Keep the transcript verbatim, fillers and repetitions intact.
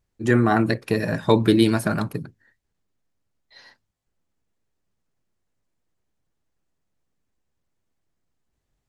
جيم عندك آه، حب ليه مثلا او كده؟